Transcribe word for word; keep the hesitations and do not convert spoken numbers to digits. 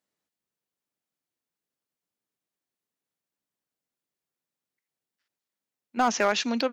Nossa, eu acho muito